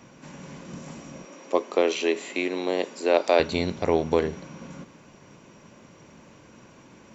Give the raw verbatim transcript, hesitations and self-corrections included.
покажи фильмы за один рубль